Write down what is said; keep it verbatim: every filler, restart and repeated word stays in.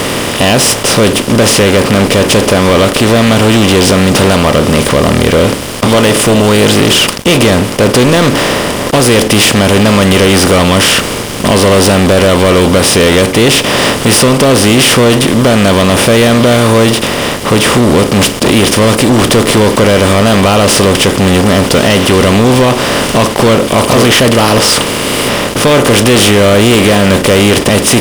ezt, hogy beszélgetnem kell cseten valakivel, mert hogy úgy érzem, mintha lemaradnék valamiről. Van egy FOMO érzés. Igen, tehát hogy nem azért is, mert hogy nem annyira izgalmas azzal az emberrel való beszélgetés, viszont az is, hogy benne van a fejemben, hogy, hogy hú, ott most írt valaki, ú, tök jó, akkor erre, ha nem válaszolok, csak mondjuk nem tudom, egy óra múlva, akkor, akkor az is egy válasz. Farkas Dezső, a Jég elnöke írt egy